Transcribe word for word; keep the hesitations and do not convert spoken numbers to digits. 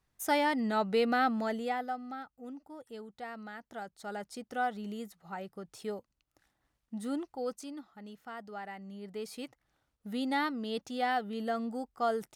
सय नब्बेमा मलयालममा उनको एउटा मात्र चलचित्र रिलिज भएको थियो, जुन कोचिन हनिफाद्वारा निर्देशित विना मेटिया विलङ्गुकल थियो।